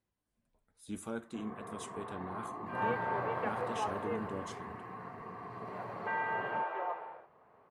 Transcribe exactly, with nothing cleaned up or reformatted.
Sie folgte ihm etwas später nach und blieb nach der Scheidung in Deutschland.